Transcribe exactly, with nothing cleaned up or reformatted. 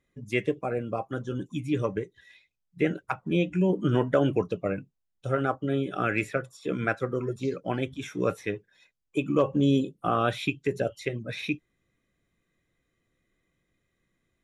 যেতে পারেন বা আপনার জন্য ইজি হবে, দেন আপনি এগুলো নোট ডাউন করতে পারেন। ধরেন আপনি রিসার্চ মেথোডোলজির অনেক ইস্যু আছে, এগুলো আপনি শিখতে চাচ্ছেন বা শিখ